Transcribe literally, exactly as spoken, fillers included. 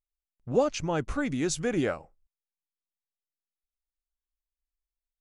Watch my previous video.